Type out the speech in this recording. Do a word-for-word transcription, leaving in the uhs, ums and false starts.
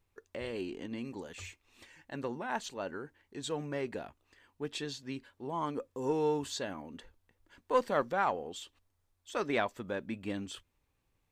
A in English. And the last letter is omega, which is the long O sound. Both are vowels, so the alphabet begins